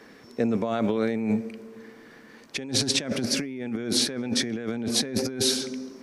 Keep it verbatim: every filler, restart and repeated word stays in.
in the Bible. In Genesis chapter three and verse seven to eleven, it says this: